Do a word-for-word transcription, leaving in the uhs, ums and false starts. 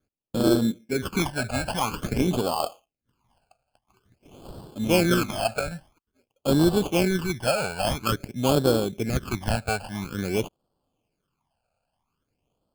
Um, that's because the discount pays a lot. I mean, well, is that better? I mean, which one is it better, right? Like, one of the, the next examples in, in the list